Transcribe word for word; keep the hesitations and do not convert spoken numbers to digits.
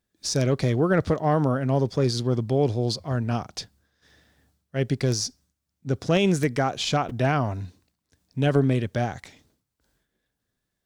said, okay, we're going to put armor in all the places where the bullet holes are not, right? Because the planes that got shot down never made it back.